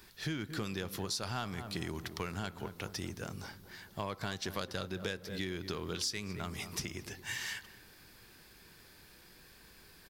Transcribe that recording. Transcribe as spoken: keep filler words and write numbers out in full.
Hur kunde jag få så här mycket gjort på den här korta tiden? Ja, kanske för att jag hade bett Gud att välsigna min tid.